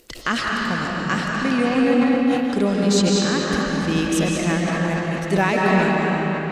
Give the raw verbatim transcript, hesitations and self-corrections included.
acht Komma acht Millionen chronische Atemwegserkrankungen mit drei Komma